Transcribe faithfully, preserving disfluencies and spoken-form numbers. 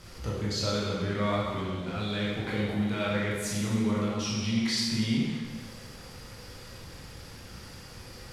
per pensare davvero a quel, all'epoca in cui da ragazzino mi guardavo su G X T